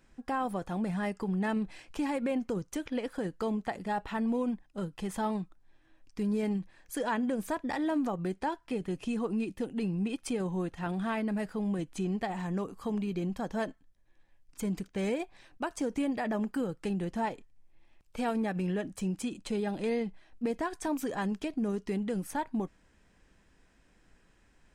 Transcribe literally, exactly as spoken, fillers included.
cao vào tháng mười hai cùng năm khi hai bên tổ chức lễ khởi công tại ga Panmun ở Kaesong. Tuy nhiên, dự án đường sắt đã lâm vào bế tắc kể từ khi hội nghị thượng đỉnh Mỹ-Triều hồi tháng hai năm hai không một chín tại Hà Nội không đi đến thỏa thuận. Trên thực tế, Bắc Triều Tiên đã đóng cửa kênh đối thoại. Theo nhà bình luận chính trị Choi Young-il, bế tắc trong dự án kết nối tuyến đường sắt một